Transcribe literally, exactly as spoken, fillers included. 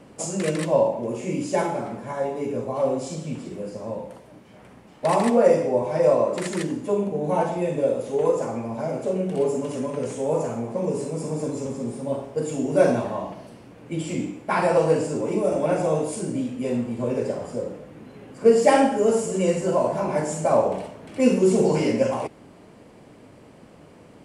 十年后我去香港开那个华文戏剧节的时候，王卫国还有就是中国话剧院的所长哦，还有中国什么什么的所长，中国什么什么什么什么什么什么的主任哦，一去大家都认识我，因为我那时候是里演里头一个角色。可是相隔十年之后，他们还知道我，并不是我演的好。